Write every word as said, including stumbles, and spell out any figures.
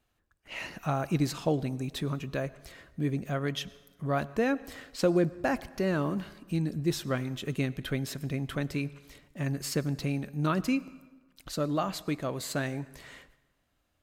Uh, it is holding the two hundred day moving average right there. So we're back down in this range again between seventeen twenty and seventeen ninety. So last week I was saying